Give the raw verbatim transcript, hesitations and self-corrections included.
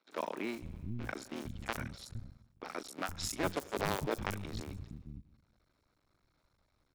روزگاری نزدیکتر است و از معصیت خدا بپرهیزید.